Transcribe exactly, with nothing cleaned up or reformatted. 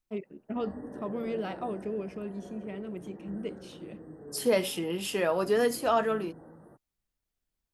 然后好不容易来澳洲，我说离新西兰那么近，肯定得去。确实是，我觉得去澳洲旅